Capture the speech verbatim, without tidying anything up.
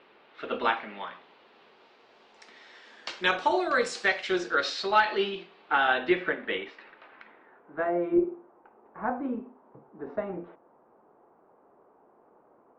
for the black and white. Now, Polaroid spectras are a slightly uh, different beast. They have the, the same